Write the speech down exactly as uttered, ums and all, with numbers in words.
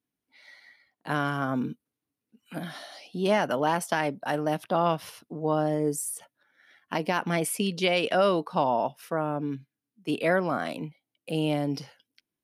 Um, yeah, the last I, I left off was I got my C J O call from the airline, and